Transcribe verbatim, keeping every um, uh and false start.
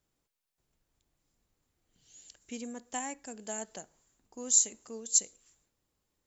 перемотай когда то кушай кушай